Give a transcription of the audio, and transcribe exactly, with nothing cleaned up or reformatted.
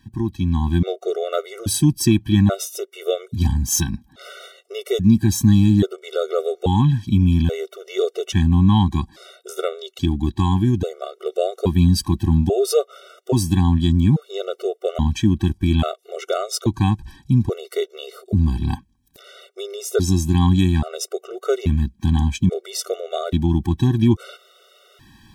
proti novemu koronavirusu cepljena s cepivom Janssen. Nekaj dni kasneje je dobila glavobol, imela je tudi otečeno nogo. Zdravnik je ugotovil, da ima globoko vensko trombozo, po zdravljenju je nato po noči utrpela možgansko kap in po nekaj dneh umrla. Minister za zdravje Janez Poklukar je med današnjim obiskom v Mariboru potrdil,